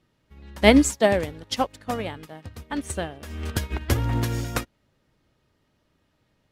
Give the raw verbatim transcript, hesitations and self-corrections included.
Then stir in the chopped coriander and serve.